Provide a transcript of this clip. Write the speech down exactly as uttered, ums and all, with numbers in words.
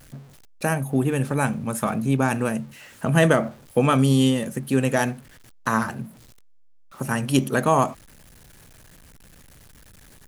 จ้างครูที่เป็นฝรั่งมาสอนที่บ้านด้วยทำให้แบบผมอะมีสกิลในการอ่านภาษาอังกฤษแล้วก็